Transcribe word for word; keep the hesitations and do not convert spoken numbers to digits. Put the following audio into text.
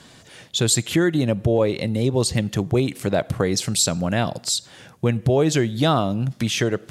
So security in a boy enables him to wait for that praise from someone else. When boys are young, be sure to